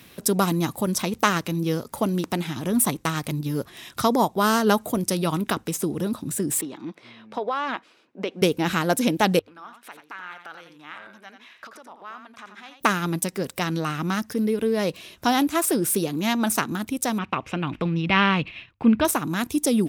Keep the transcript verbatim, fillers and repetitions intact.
ปัจจุบันเนี่ยคนใช้ตากันเยอะคนมีปัญหาเรื่องสายตากันเยอะเขาบอกว่าแล้วคนจะย้อนกลับไปสู่เรื่องของสื่อเสียงเพราะว่าเด็กๆอะค่ะเราจะเห็นตาเด็กเนาะสายตาอะไรอย่างเงี้ยเพราะฉะนั้นเขาจะบอกว่ามันทำให้ตามันจะเกิดการล้ามากขึ้นเรื่อยๆเพราะฉะนั้นถ้าสื่อเสียงเนี่ยมันสามารถที่จะมาตอบสนองตรงนี้ได้คุณก็สามารถที่จะอยู่